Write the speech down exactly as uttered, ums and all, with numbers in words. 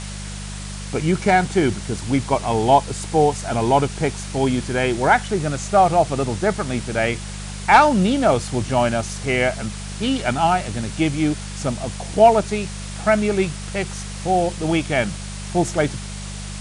But you can too, because we've got a lot of sports and a lot of picks for you today. We're actually going to start off a little differently today. Al Ninos will join us here, and he and I are going to give you some quality Premier League picks for the weekend. Full slate of